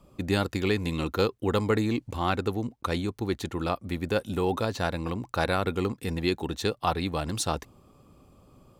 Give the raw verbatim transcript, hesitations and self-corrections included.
വിദ്യാർത്ഥികളേ, നിങ്ങൾക്ക് ഉടമ്പടിയിൽ ഭാരതവും കൈയൊപ്പുവെച്ചിട്ടുള്ള വിവിധ ലോകാചാരങ്ങളും കരാറുകളും എന്നിവയെക്കുറിച്ച് അറിയുവാനും സാധിക്കും.